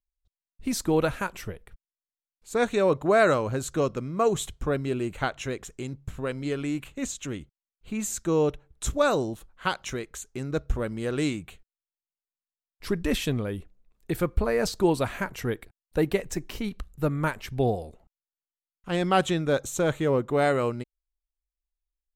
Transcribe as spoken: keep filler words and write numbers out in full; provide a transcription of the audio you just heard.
He scored a hat-trick. Sergio Aguero has scored the most Premier League hat-tricks in Premier League history. He's scored twelve hat-tricks in the Premier League. Traditionally, if a player scores a hat-trick, they get to keep the match ball. I imagine that Sergio Aguero